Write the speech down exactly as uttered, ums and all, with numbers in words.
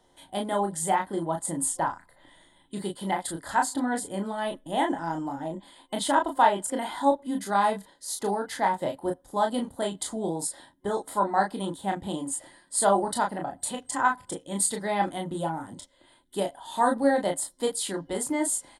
and know exactly what's in stock. You can connect with customers inline and online, and Shopify, it's going to help you drive store traffic with plug-and-play tools built for marketing campaigns. So we're talking about TikTok to Instagram and beyond. Get hardware that fits your business